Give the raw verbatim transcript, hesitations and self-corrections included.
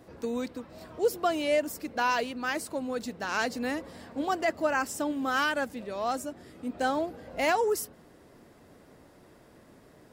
Os banheiros que dá aí mais comodidade, né? Uma decoração maravilhosa. Então, é o